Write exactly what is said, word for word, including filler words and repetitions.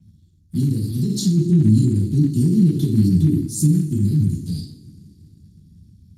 இந்த அதிர்ச்சியூட்டும் உயிரிழப்பு தேவையற்றது என்று சிரிப்பிடம் முடித்தார்.